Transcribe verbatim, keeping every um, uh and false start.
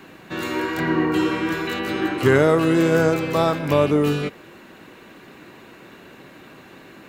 carrying my mother